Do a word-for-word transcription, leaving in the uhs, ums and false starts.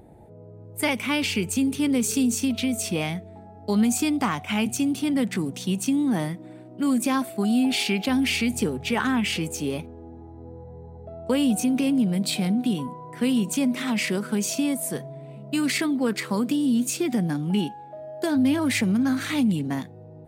在开始今天的信息之前，我们先打开今天的主题经文，路加福音十章十九至二十节。我已经给你们权柄，可以践踏蛇和蝎子，又胜过仇敌一切的能力，断没有什么能害你们。